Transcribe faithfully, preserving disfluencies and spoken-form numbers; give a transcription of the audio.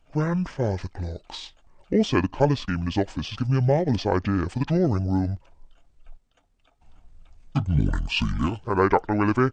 grandfather clocks. Also, the colour scheme in his office has given me a marvellous idea for the drawing room. Good morning, Celia. Hello, Doctor Willoughby.